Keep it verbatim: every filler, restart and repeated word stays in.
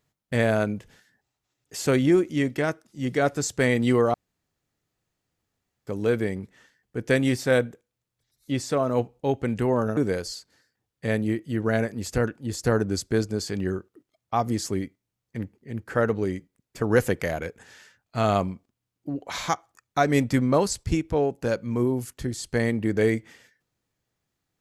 And so you you got you got to Spain. You were a living, but then you said you saw an op open door and do this, and you you ran it and you started you started this business, and you're obviously in, incredibly terrific at it. Um, how, I mean, do most people that move to Spain, do they